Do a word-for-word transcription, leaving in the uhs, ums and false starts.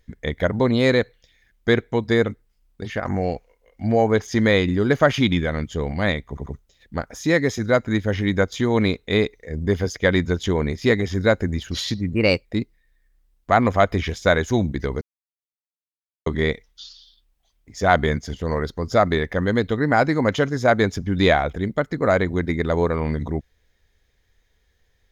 eh, carboniere per poter, diciamo, muoversi meglio, le facilitano, insomma, ecco. Ma sia che si tratti di facilitazioni e defiscalizzazioni, sia che si tratti di sussidi diretti, vanno fatti cessare subito, perché i sapiens sono responsabili del cambiamento climatico, ma certi sapiens più di altri, in particolare quelli che lavorano nel gruppo